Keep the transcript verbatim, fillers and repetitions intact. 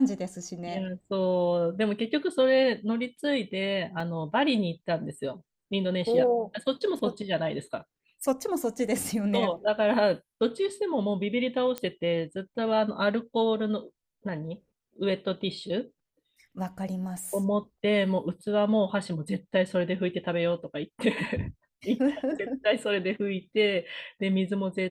じですしね。いや、そう。でも結局それ乗り継いで、あの、バリに行ったんですよ。インドネシア。おお、そっちもそっそ、ちじゃないですか。そっちもそっちですよね。そう。だから、どっちにしてももうビビり倒してて、ずっとあの、アルコールの、何ウェットティッシュわかります。を持って、もう器もお箸も絶対それで拭いて食べようとか言って、一旦絶対それで拭いて、で、水も絶